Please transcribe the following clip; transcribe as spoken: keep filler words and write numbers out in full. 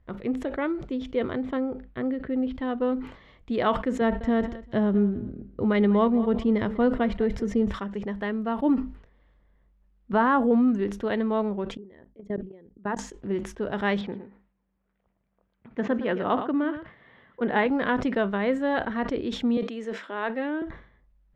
auf Instagram, die ich dir am Anfang angekündigt habe, die auch gesagt hat, ähm, um eine Morgenroutine erfolgreich durchzuziehen, frag dich nach deinem Warum. Warum willst du eine Morgenroutine etablieren? Was willst du erreichen? Das habe ich also auch gemacht und eigenartigerweise hatte ich mir diese Frage